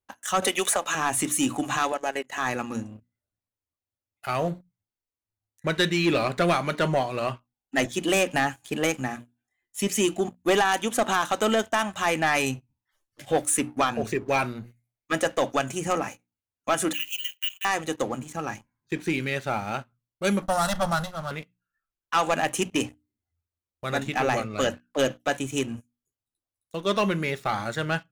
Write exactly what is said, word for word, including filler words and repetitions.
เขาจะยุบสภาสิบสี่กุมภาพันธ์วันวาเลนไทน์ละมึงเอามันจะดีเหรอจังหวะมันจะเหมาะเหรอไหนคิดเลขนะคิดเลขนะสิบสี่กุมเวลายุบสภาเขาต้องเลือกตั้งภายในหกสิบวันหกสิบวันมันจะตกวันที่เท่าไหร่วันสุดท้ายที่เลือกตั้งได้มันจะตกวันที่เท่าไหร่สิบสี่เมษาเฮ้ยมันประมาณนี้ประมาณนี้ประมาณนี้เอาวันอาทิตย์ดิวันอาทิตย์อะไรเปิดเปิดปฏิทินก็ต้องเป็นเมษาใช่ไหม